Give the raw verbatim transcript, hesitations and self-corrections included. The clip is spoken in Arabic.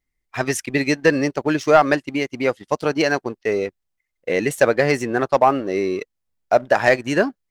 حافز كبير جدًا إن أنت كل شوية عمّال تبيع، تبيع. وفي الفترة دي أنا كنت آآ لسه باجهّز إن أنا طبعًا آآ أبدأ حياة جديدة.